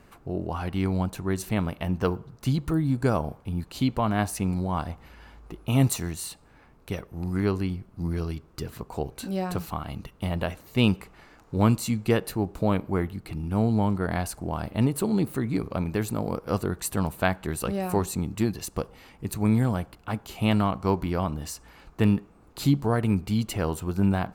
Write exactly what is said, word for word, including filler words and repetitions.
Well, why do you want to raise a family? And the deeper you go and you keep on asking why, the answers get really, really difficult yeah. to find. And I think once you get to a point where you can no longer ask why, and it's only for you. I mean, there's no other external factors like yeah. forcing you to do this, but it's when you're like, I cannot go beyond this, then keep writing details within that